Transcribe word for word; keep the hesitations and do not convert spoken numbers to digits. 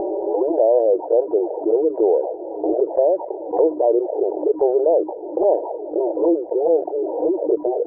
Greenar has sent a skill door. Is it fast? Most items can ship overnight. Yes, these big guaranteed free shipping